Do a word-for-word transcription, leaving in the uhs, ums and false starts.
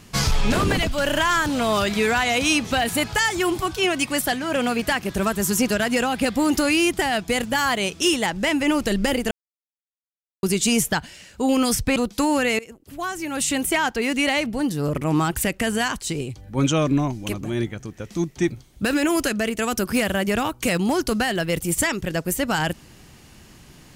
Non me ne vorranno gli Uriah Heep. Se taglio un pochino di questa loro novità che trovate sul sito radio rock punto it per dare il benvenuto e il ben ritrovato musicista, uno speduttore, quasi uno scienziato, io direi buongiorno Max Casacci. Buongiorno, buona che domenica a tutti e a tutti. Benvenuto e ben ritrovato qui a Radio Rock, è molto bello averti sempre da queste parti.